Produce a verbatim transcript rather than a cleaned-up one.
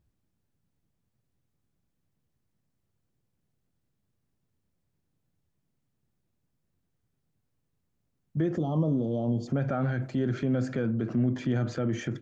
بيئة العمل يعني سمعت عنها كتير، في ناس كانت بتموت فيها بسبب الشيفت